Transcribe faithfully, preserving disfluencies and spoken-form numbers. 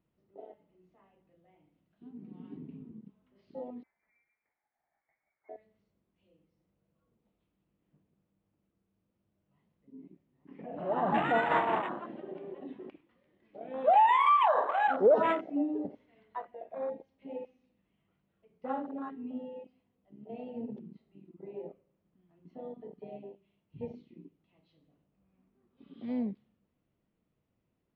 left inside the lens. Come on. The source Earth's pace. The source moves at the Earth's pace. It does not need a name to be real until the day history catches up. Mm.